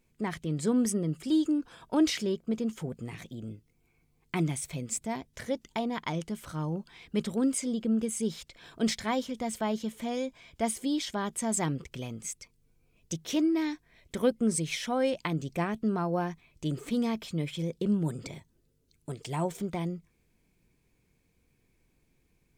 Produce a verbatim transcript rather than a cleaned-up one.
nach den sumsenden Fliegen und schlägt mit den Pfoten nach ihnen. An das Fenster tritt eine alte Frau mit runzeligem Gesicht und streichelt das weiche Fell, das wie schwarzer Samt glänzt. Die Kinder drücken sich scheu an die Gartenmauer, den Fingerknöchel im Munde und laufen dann